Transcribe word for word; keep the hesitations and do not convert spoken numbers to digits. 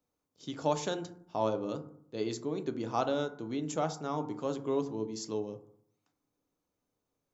He cautioned, however, that it's going to be harder to win trust now because growth will be slower.